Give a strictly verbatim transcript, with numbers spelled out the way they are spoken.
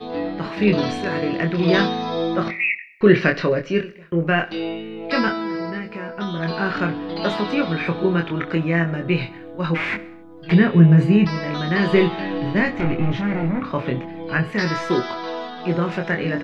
تخفيض سعر الأدوية، تخفيض كلفة فواتير الكهرباء. كما أن هناك أمرا آخر تستطيع الحكومة القيام به، وهو بناء المزيد من المنازل ذات الإيجار المنخفض عن سعر السوق، إضافة إلى